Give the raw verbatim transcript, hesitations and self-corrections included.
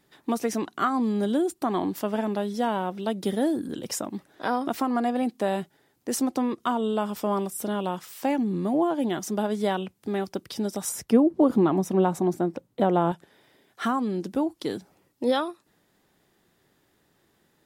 Man måste liksom anlita någon för varenda jävla grej liksom. Ja. Vad fan, man är väl inte... Det är som att de alla har förvandlats till alla femåringar som behöver hjälp med att typ knyta skorna. Måste de läsa någonstans jävla handbok i. Ja.